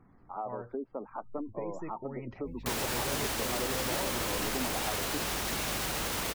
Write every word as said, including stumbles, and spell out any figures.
our Faisal Hassan basic orientation.